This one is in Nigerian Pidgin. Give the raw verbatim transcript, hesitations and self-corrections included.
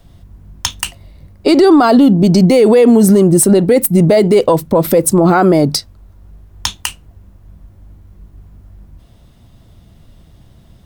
Eid-ul-Mawlud be the day wey Muslims dey celebrate the birthday of Prophet Muhammad.